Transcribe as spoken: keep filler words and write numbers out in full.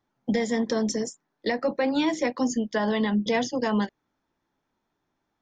Desde entonces, la compañía se ha concentrado en ampliar su gama de productos.